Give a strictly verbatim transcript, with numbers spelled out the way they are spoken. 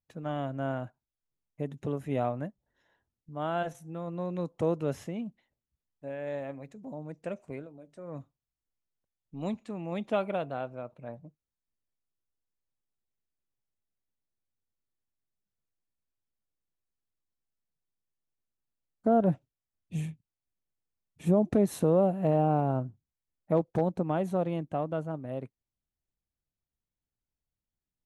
na, na rede pluvial, né? Mas no, no, no todo, assim, é, é muito bom, muito tranquilo, muito, muito, muito agradável a praia, né? Cara, J- João Pessoa é, a, é o ponto mais oriental das Américas.